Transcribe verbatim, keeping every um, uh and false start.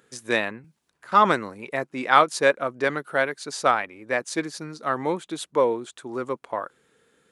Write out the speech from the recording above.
Then, commonly at the outset of democratic society that citizens are most disposed to live apart.